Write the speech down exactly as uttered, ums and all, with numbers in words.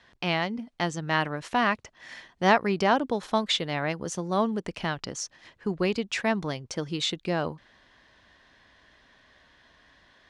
And, as a matter of fact, that redoubtable functionary was alone with the Countess, who waited trembling till he should go.